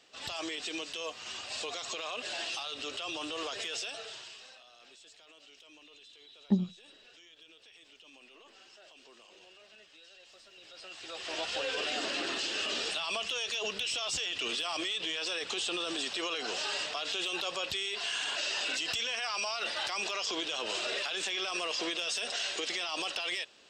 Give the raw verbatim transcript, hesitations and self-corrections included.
আমি ইতিমধ্যে প্রকাশ করা হল আর দুটা মণ্ডল বাকি আছে বিশেষ কারণত দুটা মণ্ডল স্থগিত রাখা হয়েছে দুই দিনতে সেই দুটা মণ্ডল সম্পূর্ণ হল আমার তো এক উদ্দেশ্য আছে এইটো যে আমি দুই হাজাৰ একৈছ চনত আমি জিতিব লাগিব ভাৰতীয় জনতা পাৰ্টি জিতিলেহে আমাৰ কাম কৰা সুবিধা হ'ব হাৰি থাকিলে আমাৰ অসুবিধা আছে গতিকে আমাৰ টাৰ্গেট